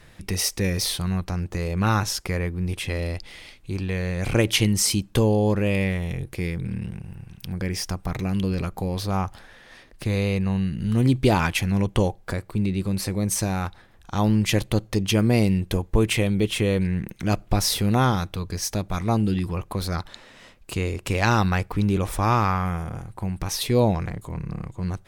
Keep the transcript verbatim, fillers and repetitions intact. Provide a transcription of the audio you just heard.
te stesso, no? Tante maschere, quindi c'è il recensitore che magari sta parlando della cosa che non, non gli piace, non lo tocca, e quindi di conseguenza ha un certo atteggiamento. Poi c'è invece l'appassionato che sta parlando di qualcosa che, che ama, e quindi lo fa con passione, con, con